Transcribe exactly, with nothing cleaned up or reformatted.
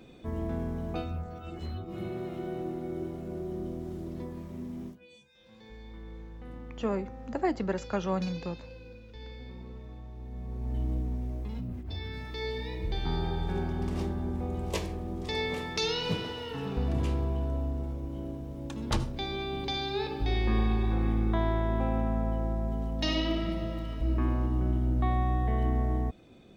Джой, давай я тебе расскажу анекдот.